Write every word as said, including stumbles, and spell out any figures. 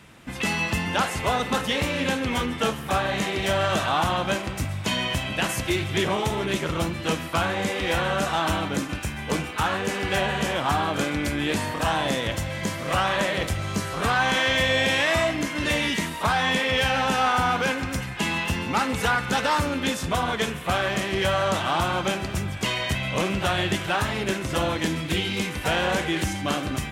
Das Wort macht jeden munter Feierabend. Das geht wie Honig runter, Feierabend. Und alle haben jetzt frei, frei, frei. Endlich Feierabend. Man sagt na dann bis morgen Feierabend. Und all die kleinen Sorgen, die vergisst man.